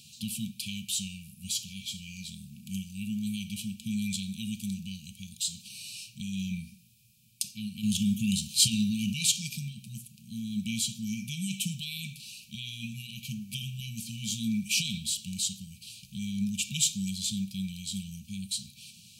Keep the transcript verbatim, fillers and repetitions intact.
different types of viscosities, and you know, everyone had different opinions on everything about epoxy. Um, it, it was going crazy. So we basically came up with um, basically they weren't too bad. Um, you could get away with using shims, basically, um, which basically is the same thing as you know epoxy.